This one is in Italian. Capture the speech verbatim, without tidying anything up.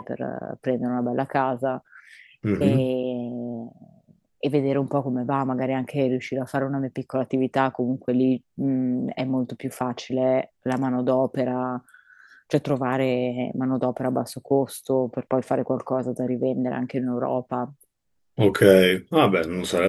per prendere una bella casa mm-hmm. e, e vedere un po' come va, magari anche riuscire a fare una mia piccola attività. Comunque lì mh, è molto più facile la manodopera, cioè trovare manodopera a basso costo per poi fare qualcosa da rivendere anche in Europa. Ok, vabbè, non sarebbe